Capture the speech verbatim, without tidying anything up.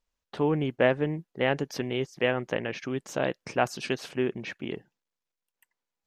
Tony Bevan lernte zunächst während seiner Schulzeit klassisches Flötenspiel.